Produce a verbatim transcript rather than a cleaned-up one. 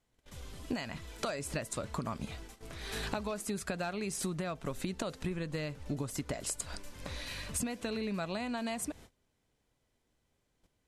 Ne, ne, to je sredstvo ekonomije. A gosti u Skadarliji su deo profita od privrede ugostiteljstva. Smeta li Marlena, ne smeta